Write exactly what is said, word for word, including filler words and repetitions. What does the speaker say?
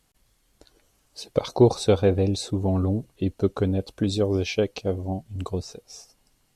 Ce parcours se révèle souvent long et peut connaître plusieurs échecs avant une grossesse.